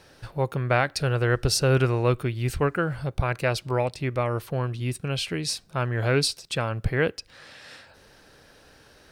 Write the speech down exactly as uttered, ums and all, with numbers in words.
Welcome back to another episode of The Local Youth Worker, a podcast brought to you by Reformed Youth Ministries. I'm your host, John Parrott.